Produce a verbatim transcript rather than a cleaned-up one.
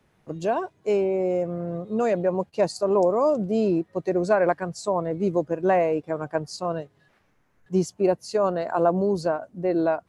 e noi abbiamo chiesto a loro di poter usare la canzone Vivo per lei, che è una canzone di ispirazione alla musa della